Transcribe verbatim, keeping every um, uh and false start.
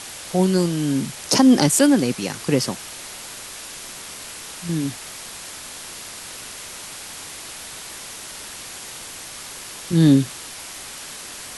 보는, 찾, 아, 쓰는 앱이야. 그래서. 음, 음.